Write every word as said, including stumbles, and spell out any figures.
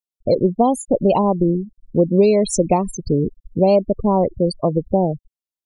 It was thus that the abbé, with rare sagacity, read the characters of the death.